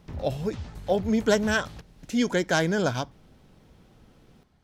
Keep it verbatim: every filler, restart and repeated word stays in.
โอ้ยโอ้มีแปลงนาที่อยู่ไกลๆนั่นเหรอครับ